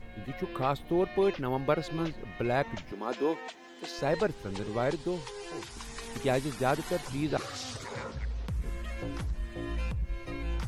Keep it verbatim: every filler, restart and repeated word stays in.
یہ چھ خاص طور پٲٹھۍ نومبرس منٛز بلیک جمعہ دۄہ تہٕ سائبر ژٔنٛدٕروارِ دۄہ تِکیازِ زیادٕ تر چیز